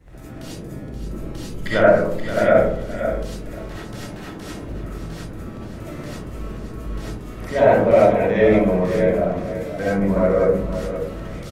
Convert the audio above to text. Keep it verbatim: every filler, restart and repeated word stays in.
Claro, claro, claro. Claro, para aprender y como que era, era mi valor.